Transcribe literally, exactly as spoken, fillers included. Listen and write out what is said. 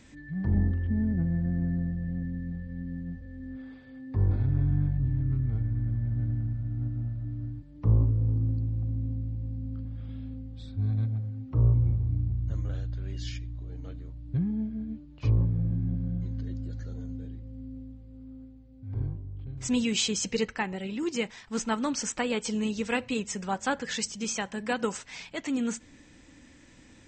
Nem lehet vészsikoly nagyobb, mint egyetlen emberi. Смеющиеся перед камерой люди в основном состоятельные европейцы двадцатых-шестидесятых годов. Это не настоящие